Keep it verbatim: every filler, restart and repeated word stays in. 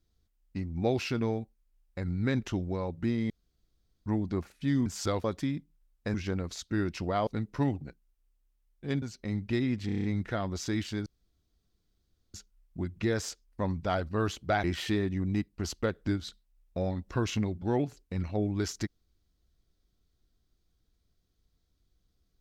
emotional, and mental well-being through the fused self-ity and vision of spiritual improvement. And is engaging conversations with guests from diverse backgrounds. They share unique perspectives on personal growth and holistic